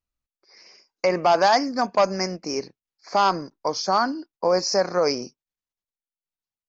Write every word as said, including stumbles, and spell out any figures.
El badall no pot mentir: fam o son o ésser roí.